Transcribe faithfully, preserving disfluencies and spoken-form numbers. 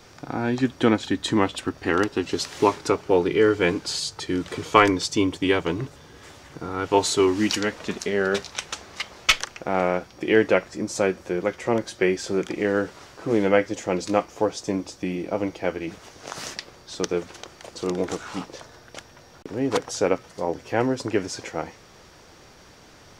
Uh, you don't have to do too much to prepare it. I've just blocked up all the air vents to confine the steam to the oven. Uh, I've also redirected air, uh, the air duct inside the electronics bay so that the air cooling the magnetron is not forced into the oven cavity, so the so it won't have heat. Anyway, let's set up all the cameras and give this a try.